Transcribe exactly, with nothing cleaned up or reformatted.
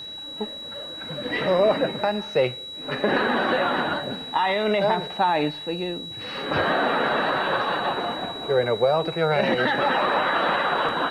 Oh, fancy. I only um, have thighs for you. You're in a world of your own.